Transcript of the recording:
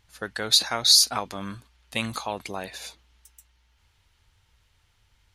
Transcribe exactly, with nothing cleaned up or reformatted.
for Ghost House's album "Thing Called Life".